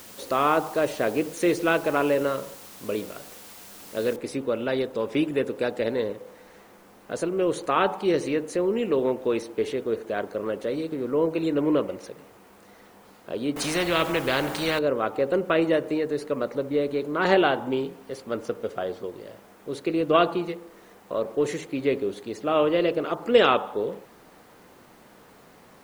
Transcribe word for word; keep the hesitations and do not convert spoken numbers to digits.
उस्ताद का शागिर्द से इस्लाह करा लेना बड़ी बात है। अगर किसी को अल्लाह ये तौफीक दे तो क्या कहने हैं। असल में उस्ताद की हैसियत से उन्हीं लोगों को इस पेशे को इख्तियार करना चाहिए कि जो लोगों के लिए नमूना बन सके। ये चीज़ें जो आपने बयान की हैं अगर वाक़तन पाई जाती हैं तो इसका मतलब यह है कि एक नाहल आदमी इस मनसब पे फाइज हो गया है। उसके लिए दुआ कीजिए और कोशिश कीजिए कि उसकी इस्लाह हो जाए, लेकिन अपने आप को